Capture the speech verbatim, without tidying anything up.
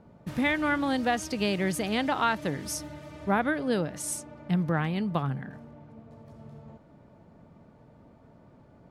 Paranormal investigators and authors Robert Lewis and Brian Bonner.